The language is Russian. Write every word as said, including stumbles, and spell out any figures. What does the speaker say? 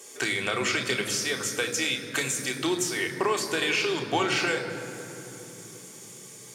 Ты, нарушитель всех статей Конституции, просто решил больше